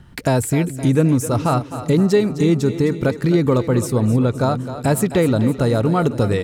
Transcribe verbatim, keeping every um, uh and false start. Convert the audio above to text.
Acid ಇದನ್ನು ಸಹ enzyme A ಜೊತೆ ಪ್ರಕ್ರಿಯೆಗೊಳಪಡಿಸುವ ಮೂಲಕ ಅಸಿಟೈಲ್ ಅನ್ನು ತಯಾರು ಮಾಡುತ್ತದೆ.